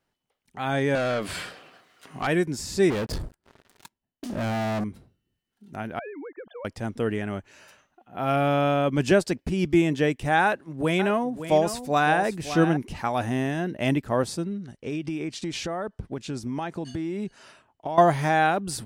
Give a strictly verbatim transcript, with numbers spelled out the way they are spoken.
I uh, I didn't see it. Um, I, I like ten thirty anyway. Uh, Majestic P, B and J Cat, Wayno, Wayno False Flag, False Flag, Sherman Callahan, Andy Carson, A D H D Sharp, which is Michael B, R Habs,